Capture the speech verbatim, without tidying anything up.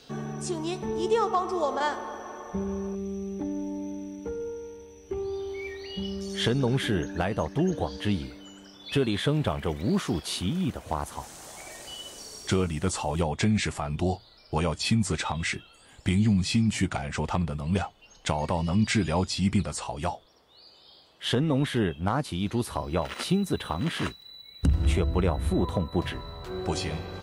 请您一定要帮助我们。神农氏来到都广之野，这里生长着无数奇异的花草。这里的草药真是繁多，我要亲自尝试，并用心去感受它们的能量，找到能治疗疾病的草药。神农氏拿起一株草药，亲自尝试，却不料腹痛不止。不行，